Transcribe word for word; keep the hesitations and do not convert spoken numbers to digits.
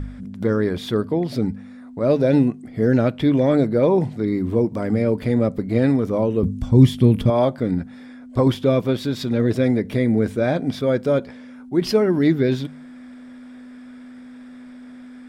various circles. And, well, then here not too long ago, the vote by mail came up again with all the postal talk and post offices and everything that came with that. And so I thought we'd sort of revisit